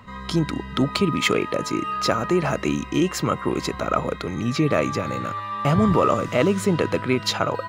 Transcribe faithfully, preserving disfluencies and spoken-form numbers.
কিন্তু দুঃখের বিষয় এটা যে যাদের হাতেই এক্স মার্ক রয়েছে তারা হয়তো নিজেরাই জানে না। এমন বলা হয় আলেকজান্ডার দ্য গ্রেট ছাড়াও